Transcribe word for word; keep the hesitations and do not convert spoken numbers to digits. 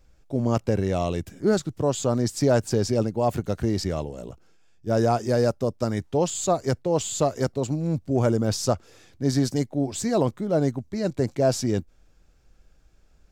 akkumateriaalit, yhdeksänkymmentä prosenttia niistä sijaitsee siellä niin kuin Afrikan kriisialueella. Ja, ja, ja, ja tota, niin tossa ja tossa ja tuossa mun puhelimessa, niin siis niin kuin, siellä on kyllä niin kuin pienten käsien